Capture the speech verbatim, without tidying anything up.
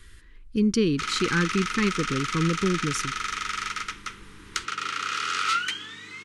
Indeed, she argued favourably from the baldness of